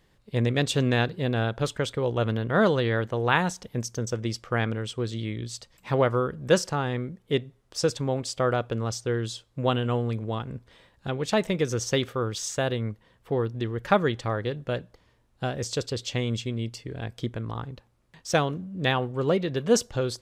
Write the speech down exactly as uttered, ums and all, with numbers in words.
And they mentioned that in uh, PostgreSQL eleven and earlier, the last instance of these parameters was used. However, this time, it system won't start up unless there's one and only one, uh, which I think is a safer setting for the recovery target, but uh, it's just a change you need to uh, keep in mind. So now, related to this post,